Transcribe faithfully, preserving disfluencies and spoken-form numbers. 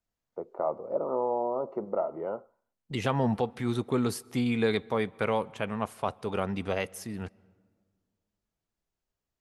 Peccato. Erano anche bravi, eh? Diciamo un po' più su quello stile che poi però, cioè, non ha fatto grandi pezzi.